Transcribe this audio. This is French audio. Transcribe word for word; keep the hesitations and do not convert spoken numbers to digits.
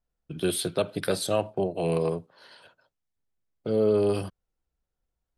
de cette application pour, euh, euh,